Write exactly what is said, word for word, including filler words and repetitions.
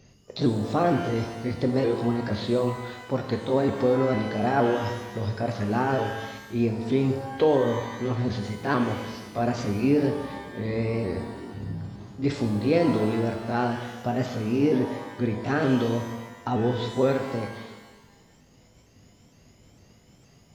triunfante de este medio de comunicación, porque todo el pueblo de Nicaragua, los escarcelados y en fin, todos los necesitamos para seguir eh, difundiendo libertad, para seguir gritando a voz fuerte